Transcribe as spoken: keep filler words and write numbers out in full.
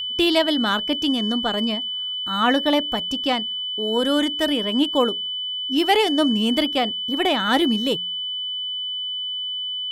Multi level marketing എന്നും പറഞ്ഞ് ആളുകളെ പറ്റിക്കാൻ ഓരോരുത്തർ ഇറങ്ങിക്കോളും. ഇവരെയൊന്നും നിയന്ത്രിക്കാൻ ഇവിടെ ആരുമില്ലേ?